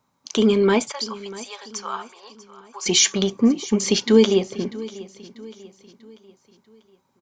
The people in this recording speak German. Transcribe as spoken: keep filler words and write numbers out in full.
Gingen Meisteroffiziere zur Armee, wo sie spielten und sich duellierten.